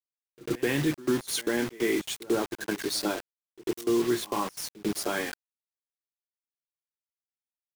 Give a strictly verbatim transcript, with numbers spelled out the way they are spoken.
The bandit groups rampage throughout the countryside, with little response from Siam.